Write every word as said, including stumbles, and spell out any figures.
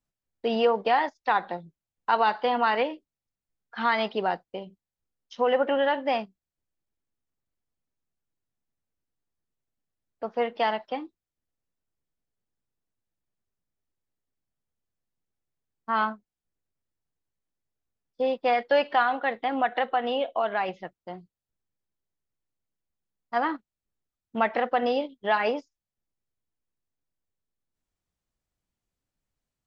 तो ये हो गया स्टार्टर। अब आते हैं हमारे खाने की बात पे। छोले भटूरे रख दें? तो फिर क्या रखें? हाँ ठीक है, तो एक काम करते हैं, मटर पनीर और राइस रखते हैं, है ना? मटर पनीर राइस।